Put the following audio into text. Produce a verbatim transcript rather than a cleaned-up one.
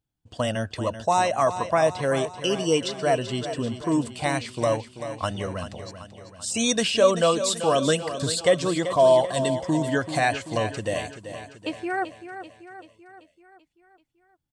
Planner to apply our proprietary eighty-eight strategies to improve cash flow on your rentals. See the show notes for a link to schedule your call and improve your cash flow today. If you're